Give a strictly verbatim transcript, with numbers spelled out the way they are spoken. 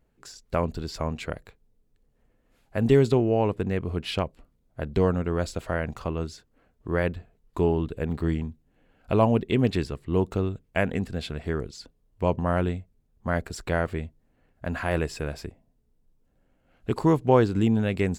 down to the soundtrack. And there is the wall of the neighborhood shop, adorned with the Rastafarian colors, red, gold, and green, along with images of local and international heroes, Bob Marley, Marcus Garvey, and Haile Selassie. The crew of boys leaning against